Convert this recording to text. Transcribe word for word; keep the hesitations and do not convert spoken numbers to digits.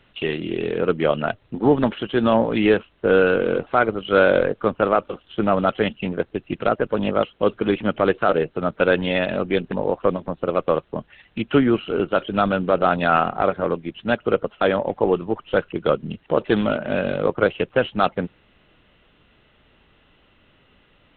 robione. Główną przyczyną jest fakt, że konserwator wstrzymał na części inwestycji pracę, ponieważ odkryliśmy palissady, to na terenie objętym ochroną konserwatorską. I tu już zaczynamy badania archeologiczne, które potrwają około dwóch, trzech tygodni. Po tym okresie też na tym